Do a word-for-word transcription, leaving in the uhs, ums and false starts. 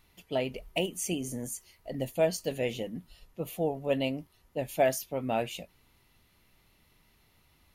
They played eight seasons in the First Division before winning their first promotion.